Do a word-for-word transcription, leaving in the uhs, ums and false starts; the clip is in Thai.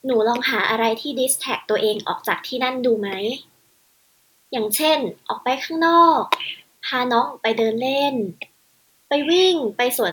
หนูลองหาอะไรที่ distract ตัวเองออกจากที่นั่นดูไหมอย่างเช่นออกไปข้างนอกพาน้องออกไปเดินเล่นไปวิ่งไปสวน